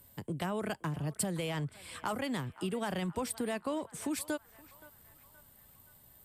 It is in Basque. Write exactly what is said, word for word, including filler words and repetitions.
gaur arratsaldean. Aurrena, hirugarren posturako Fusto